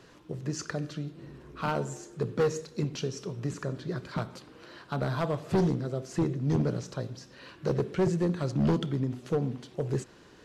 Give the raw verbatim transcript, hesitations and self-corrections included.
of this country has the best interest of this country at heart. And I have a feeling, as I've said numerous times, that the president has not been informed of this.